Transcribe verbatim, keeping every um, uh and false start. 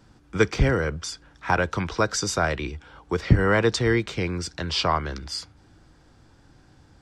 The Caribs had a complex society with hereditary kings and shamans.